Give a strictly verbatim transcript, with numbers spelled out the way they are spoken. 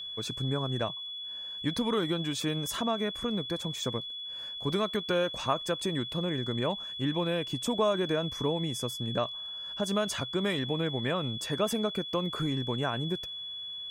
것이 분명합니다. 유튜브로 의견 주신 사막의 푸른 늑대 청취자분. 고등학교 때 과학 잡지 뉴턴을 읽으며 일본의 기초과학에 대한 부러움이 있었습니다. 하지만 작금의 일본을 보면 제가 생각했던 그 일본이 아닌 듯